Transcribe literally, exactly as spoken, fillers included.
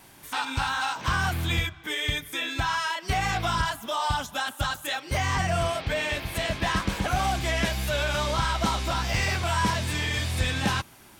Ослепить сильно невозможно, совсем не любить себя. Руки целовал твоим родителям.